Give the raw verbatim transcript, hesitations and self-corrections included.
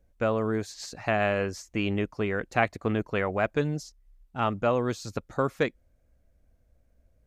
Belarus has the nuclear, tactical nuclear weapons. Um, Belarus is the perfect